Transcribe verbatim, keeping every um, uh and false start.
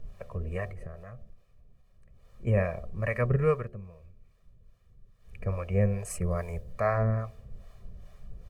kuliah di sana. Ya, mereka berdua bertemu. Kemudian si wanita